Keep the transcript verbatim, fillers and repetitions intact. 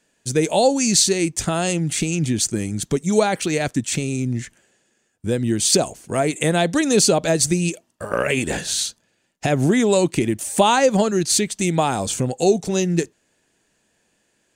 They always say time changes things, but you actually have to change them yourself, right? And I bring this up as the Raiders have relocated five hundred sixty miles from Oakland